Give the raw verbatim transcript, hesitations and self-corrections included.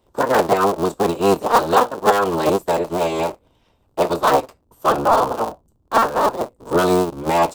So I got it down. It was pretty easy. I love the brown lace that it had. It was like phenomenal. I love it. Really matched